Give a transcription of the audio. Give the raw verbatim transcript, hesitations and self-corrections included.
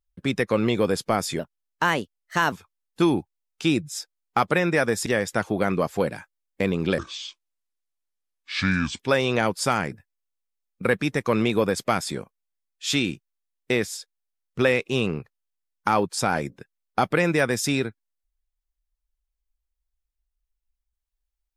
Repite conmigo despacio. I have. Tú, kids, aprende a decir ella está jugando afuera, en inglés. She is playing outside. Repite conmigo despacio. She is playing outside. Aprende a decir